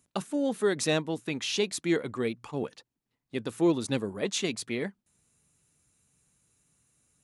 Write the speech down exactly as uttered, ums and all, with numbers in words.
A fool, for example, thinks Shakespeare a great poet, yet the fool has never read Shakespeare.